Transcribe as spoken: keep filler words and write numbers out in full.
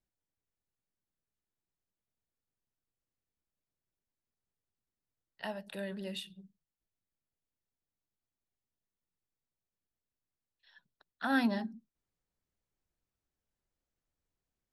Evet, görebilir. Aynen.